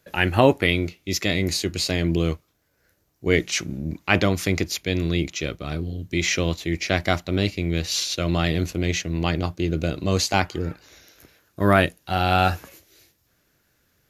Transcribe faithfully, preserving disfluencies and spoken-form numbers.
I'm hoping he's getting Super Saiyan Blue, which I don't think it's been leaked yet, but I will be sure to check after making this, so my information might not be the most accurate. Alright, uh...